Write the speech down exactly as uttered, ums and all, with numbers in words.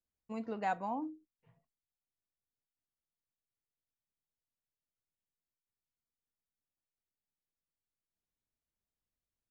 Muito lugar bom?